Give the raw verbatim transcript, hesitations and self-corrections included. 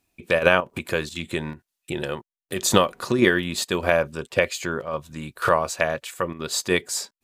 take that out because you can, you know, it's not clear. You still have the texture of the crosshatch from the sticks